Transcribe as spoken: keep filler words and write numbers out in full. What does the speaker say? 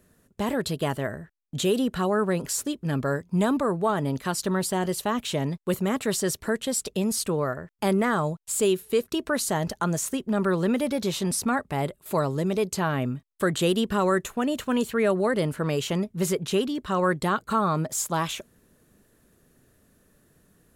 better together. J D Power ranks Sleep Number number one in customer satisfaction with mattresses purchased in-store. And now, save fifty percent on the Sleep Number Limited Edition Smart Bed for a limited time. For J D Power twenty twenty-three award information, visit j d power dot com slash